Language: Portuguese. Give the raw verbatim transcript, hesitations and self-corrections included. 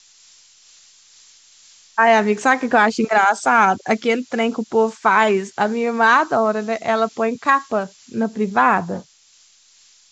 Ai, amigo, sabe o que que eu acho engraçado? Aquele trem que o povo faz, a minha irmã adora, né? Ela põe capa na privada.